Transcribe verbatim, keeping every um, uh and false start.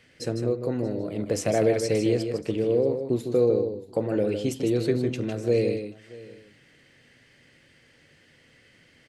Empezando como empezar a ver series, porque yo justo como lo dijiste, yo soy mucho más de